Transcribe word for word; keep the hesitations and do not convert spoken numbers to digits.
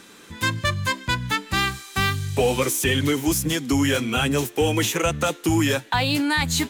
Повар сельмы в ус не дуя нанял в помощь рататуя. А иначе